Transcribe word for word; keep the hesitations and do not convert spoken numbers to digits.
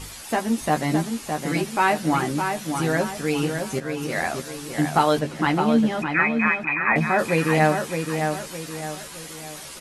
seven seven three five one zero three zero zero and follow the Climbing in Heels iHeartRadio.